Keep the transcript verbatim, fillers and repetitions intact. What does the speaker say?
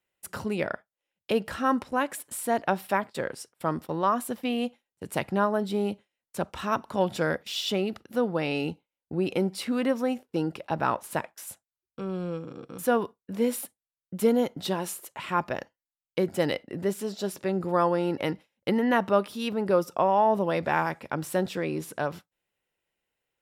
It's clear. A complex set of factors from philosophy to technology to pop culture shape the way we intuitively think about sex. Mm. So this didn't just happen. It didn't. This has just been growing. And, and in that book, he even goes all the way back, um, centuries of